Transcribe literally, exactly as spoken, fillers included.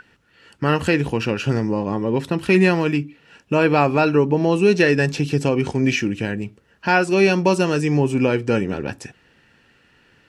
منم خیلی خوشحال شدم واقعا و گفتم خیلی عالی. لایو اول رو با موضوع جدیدن چه کتابی خوندی شروع کردیم. هر از گاهی هم بازم از این موضوع لایو داریم البته.